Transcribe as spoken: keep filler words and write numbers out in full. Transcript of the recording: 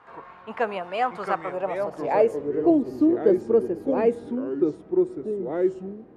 Encaminhamentos a programas sociais, consultas processuais, consultas processuais,